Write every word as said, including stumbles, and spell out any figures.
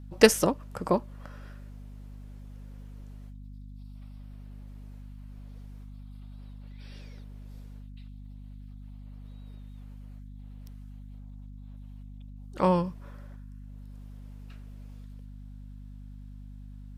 어땠어? 그거? 어,